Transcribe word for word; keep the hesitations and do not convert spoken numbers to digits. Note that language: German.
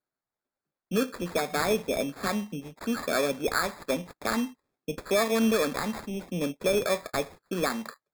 Möglicherweise empfanden die Zuschauer die Allsvenskan mit Vorrunde und anschließendem Play-Off als zu lang.